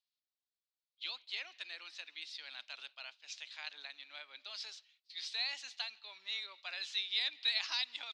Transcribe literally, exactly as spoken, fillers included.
Yo quiero tener un servicio en la tarde para festejar el año nuevo. Entonces, si ustedes están conmigo para el siguiente año